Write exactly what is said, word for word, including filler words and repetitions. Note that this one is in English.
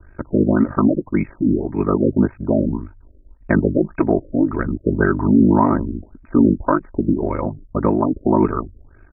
the corn hermetically sealed with a resinous gum, and the vegetable fragrance of their green rinds, threw in parts to the oil a delightful odor,